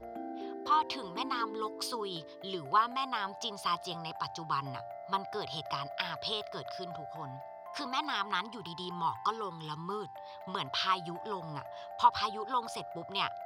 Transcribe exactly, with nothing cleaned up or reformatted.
พอถึงแม่น้ำลกซุยหรือว่าแม่น้ำจินซาเจียงในปัจจุบันน่ะมันเกิดเหตุการณ์อาเพศเกิดขึ้นทุกคนคือแม่น้ำนั้นอยู่ดีๆหมอกก็ลงแล้วมืดเหมือนพายุลงอ่ะพอพายุลงเสร็จปุ๊บเนี่ย